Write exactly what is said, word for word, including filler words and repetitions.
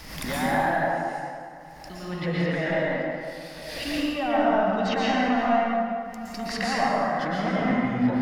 Yes. The lunatic spirit. He, uh, was trying to find Luke Skywalker.